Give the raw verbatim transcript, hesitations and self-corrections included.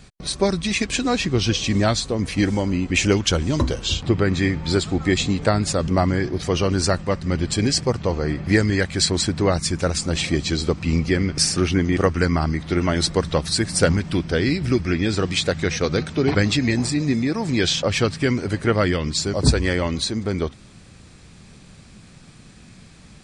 Sport dzisiaj przynosi korzyści miastom, firmom i myślę uczelniom też. Tu będzie zespół pieśni i tańca, mamy utworzony zakład medycyny sportowej. Wiemy, jakie są sytuacje teraz na świecie z dopingiem, z różnymi problemami, które mają sportowcy. Chcemy tutaj w Lublinie zrobić taki ośrodek, który będzie między innymi również ośrodkiem wykrywającym, oceniającym. Będą